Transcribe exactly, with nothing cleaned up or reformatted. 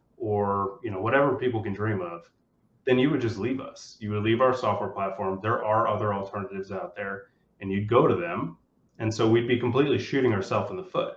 or, you know, whatever people can dream of, then you would just leave us. You would leave our software platform. There are other alternatives out there, and you'd go to them. And so we'd be completely shooting ourselves in the foot.